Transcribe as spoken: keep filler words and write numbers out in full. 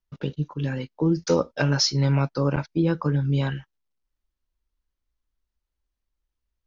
Película de culto en la cinematografía colombiana.